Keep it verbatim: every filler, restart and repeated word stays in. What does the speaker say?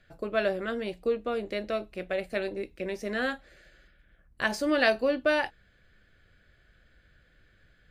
Culpa a los demás, me disculpo, intento que parezca que no hice nada. Asumo la culpa.